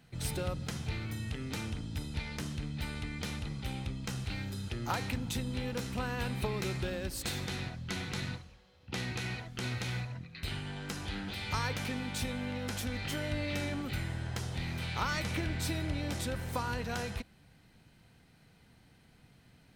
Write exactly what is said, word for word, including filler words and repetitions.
Mixed up. I continue to plan for the best. I continue to dream. I continue to fight. I